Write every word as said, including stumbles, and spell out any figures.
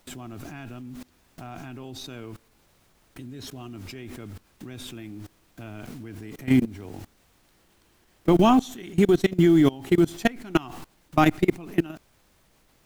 this one of Adam, uh, and also in this one of Jacob wrestling uh, with the angel. But whilst he was in New York, he was taken up by people in a